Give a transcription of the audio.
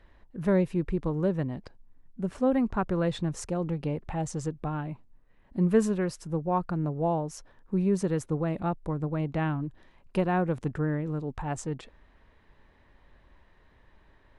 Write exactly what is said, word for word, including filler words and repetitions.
Very few people live in it. The floating population of Skeldergate passes it by, and visitors to the Walk on the Walls, who use it as the way up or the way down, get out of the dreary little passage